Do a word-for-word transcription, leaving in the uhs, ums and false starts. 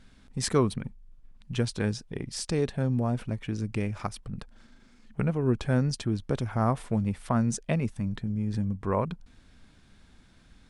He scolds me, just as a stay-at-home wife lectures a gay husband, who never returns to his better half when he finds anything to amuse him abroad.